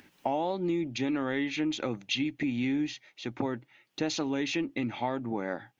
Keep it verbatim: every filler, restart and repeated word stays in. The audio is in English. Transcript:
All new generations of G P Us support tessellation in hardware.